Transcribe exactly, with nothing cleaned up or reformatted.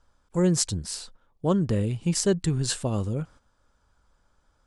For instance, one day he said to his father,